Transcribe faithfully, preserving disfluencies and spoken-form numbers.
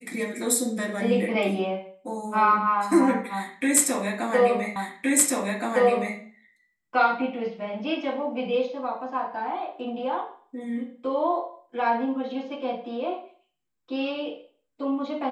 दिख रही है, मतलब सुंदर वाली दिख रही लड़की। है। ओ हाँ हाँ हाँ हाँ। ट्विस्ट हो गया तो कहानी में, ट्विस्ट हो गया तो कहानी में। काफी ट्विस्ट बहन जी, जब वो विदेश से वापस आता है इंडिया, हम्म। तो रानी मुखर्जी उससे कहती है कि तुम मुझे